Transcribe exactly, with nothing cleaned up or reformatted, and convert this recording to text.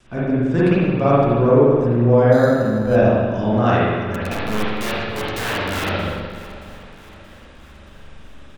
I've been thinking about the rope and wire and bell all night.